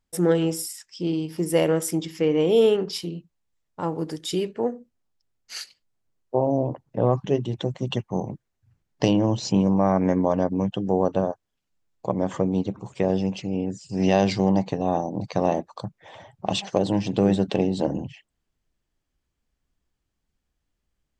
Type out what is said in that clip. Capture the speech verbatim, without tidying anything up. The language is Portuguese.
mães que fizeram assim diferente, algo do tipo? Bom, eu acredito que, tipo, tenho sim uma memória muito boa da, com a minha família, porque a gente viajou naquela, naquela época. Acho que faz uns dois ou três anos.